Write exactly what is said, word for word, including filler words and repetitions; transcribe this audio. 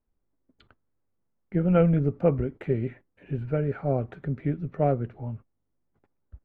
Given only the public key, it is very hard to compute the private one.